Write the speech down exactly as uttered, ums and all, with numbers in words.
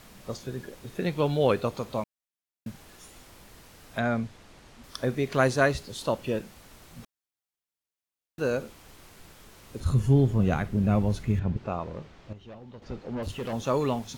Dat vind ik, dat vind ik wel mooi, dat dat dan... Um, even weer een klein zijstapje. Het gevoel van, ja, ik moet nou wel eens een keer gaan betalen hoor. Weet je, omdat, het, omdat je dan zo lang